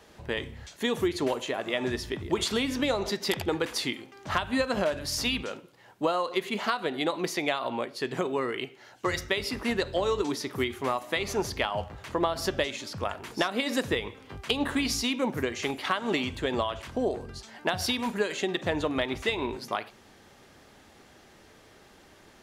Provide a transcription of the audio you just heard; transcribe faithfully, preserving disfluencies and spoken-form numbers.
Feel free to watch it at the end of this video. Which leads me on to tip number two. Have you ever heard of sebum? Well, if you haven't, you're not missing out on much, so don't worry. But it's basically the oil that we secrete from our face and scalp from our sebaceous glands. Now here's the thing, increased sebum production can lead to enlarged pores. Now sebum production depends on many things like